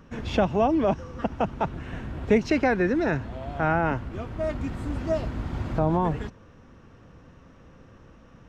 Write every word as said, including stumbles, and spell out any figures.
Şahlanma. Tek çekerde değil mi? Ha. Yok be, güçsüz de. Tamam.